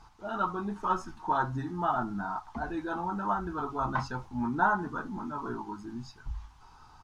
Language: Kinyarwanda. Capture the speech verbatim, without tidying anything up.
Bwana Boniface Twagirimana areganwa n'abandi barwanashyaka umunani barimo n'abayobozi b'ishyaka.